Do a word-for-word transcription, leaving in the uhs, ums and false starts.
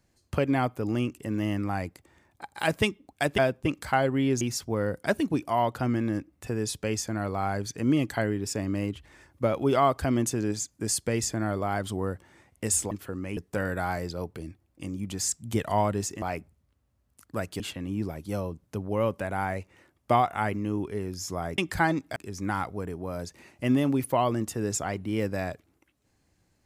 putting out the link, and then like I think I think I think Kyrie is a case where I think we all come into this space in our lives, and me and Kyrie are the same age, but we all come into this this space in our lives where it's like for me, the third eye is open, and you just get all this like like and you like, yo, the world that I thought I knew is like kind of is not what it was, and then we fall into this idea that